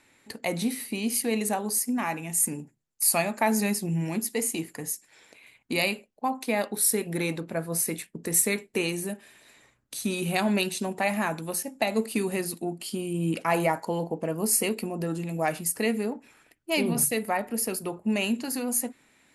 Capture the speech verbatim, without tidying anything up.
É difícil eles alucinarem assim, só em ocasiões muito específicas. E aí, qual que é o segredo para você, tipo, ter certeza que realmente não tá errado? Você pega o que o, resu- o que a I A colocou para você, o que o modelo de linguagem escreveu, e aí Sim. você vai para os seus documentos e você